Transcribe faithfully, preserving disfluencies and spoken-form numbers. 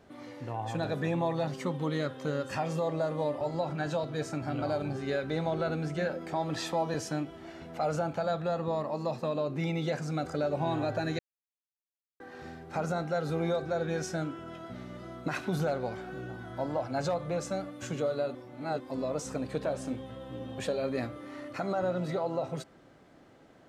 Shunaqa bemorlar ko'p bo'lyapti, qarzdorlar bor. Alloh najot bersin hammalarimizga, bemorlarimizga komil shifo bersin. Farzand talablar bor. Alloh taolo diniga xizmat qiladi, xon vataniga farzandlar, zurriyotlar bersin. Mahfuzlar bor. Alloh najot bersin. Shu joylarda Alloh rizqini ko'tarsin. O'shalarda ham hammalarimizga Alloh